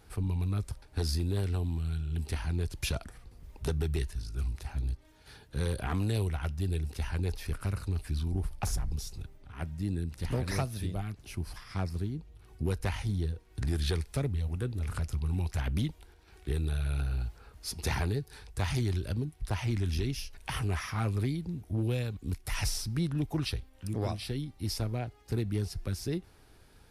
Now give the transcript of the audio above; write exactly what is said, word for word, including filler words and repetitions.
فما مناطق هزينا لهم الامتحانات بشعر دبابات هزنا لهم امتحانات. آه عملنا ولا عدينا الامتحانات في قرقنا في ظروف اصعب من السنه. عدينا الامتحانات في بعد شوف حاضرين. وتحيه لرجال التربيه ولادنا لخاطر بالمو تعبين لان امتحانات. تحيه للامن، تحيه للجيش، احنا حاضرين ومتحسبين لكل شيء لكل شيء. اي سافا تري بيان سي باسي.